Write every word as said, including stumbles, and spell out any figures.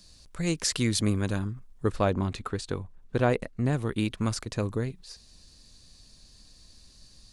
"Pray excuse me, madame," replied Monte Cristo, "but I never eat muscatel grapes."